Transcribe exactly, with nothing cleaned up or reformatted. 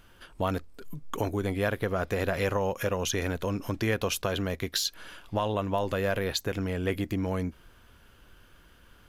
vaan että on kuitenkin järkevää tehdä ero, ero siihen, että on, on tietoista esimerkiksi vallan valtajärjestelmien legitimointi